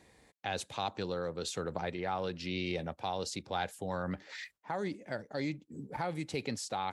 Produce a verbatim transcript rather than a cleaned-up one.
as popular of a sort of ideology and a policy platform. How are you, are, are you, how have you taken stock